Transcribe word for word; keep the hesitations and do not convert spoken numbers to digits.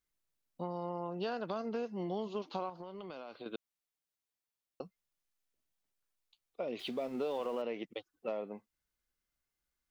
Aa, yani ben de Munzur taraflarını merak ediyorum. Belki ben de oralara gitmek isterdim.